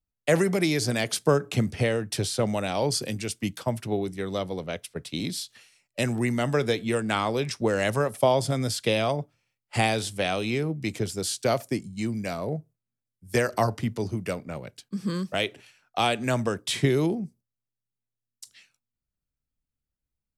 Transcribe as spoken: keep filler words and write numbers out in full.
everybody is an expert compared to someone else, and just be comfortable with your level of expertise. And remember that your knowledge, wherever it falls on the scale, has value, because the stuff that you know, there are people who don't know it, mm-hmm. right? Uh, number two,